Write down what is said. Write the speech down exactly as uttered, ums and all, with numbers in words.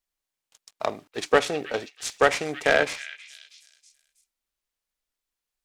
Um, expression, uh, expression cache